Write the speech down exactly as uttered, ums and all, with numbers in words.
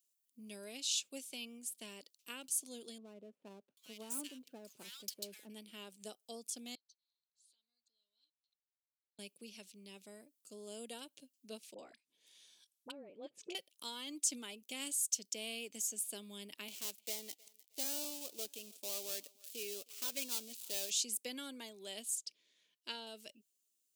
nourish with things that absolutely light us up, ground into our practices, and then have the ultimate like we have never glowed up before. All right, let's get on to my guest today. This is someone I have been so looking forward to having on the show. She's been on my list of